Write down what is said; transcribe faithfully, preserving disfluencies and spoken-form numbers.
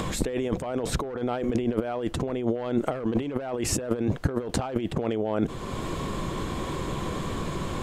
Stadium final score tonight: Medina Valley twenty-one, or Medina Valley seven, Kerrville Tivy twenty-one.